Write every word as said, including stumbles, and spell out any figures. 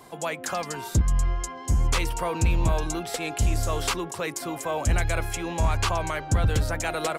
White covers. Ace Pro Nemo, Lucian Kiso, Sloop Clay Tufo, and I got a few more I call my brothers. I got a lot of